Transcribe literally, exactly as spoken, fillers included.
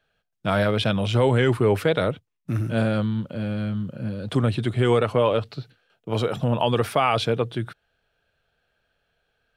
Nou ja, we zijn al zo heel veel verder. Mm-hmm. Um, um, uh, toen had je natuurlijk heel erg wel echt... Er was echt nog een andere fase. Hè, dat natuurlijk